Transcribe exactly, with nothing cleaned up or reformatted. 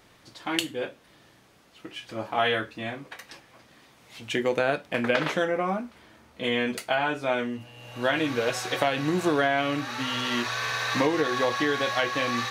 a tiny bit. Switch to the high R P M. Jiggle that and then turn it on. And as I'm running this, if I move around the motor, you'll hear that I can